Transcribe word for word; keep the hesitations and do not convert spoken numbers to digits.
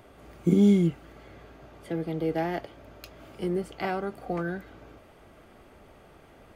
Eee. So we're going to do that in this outer corner.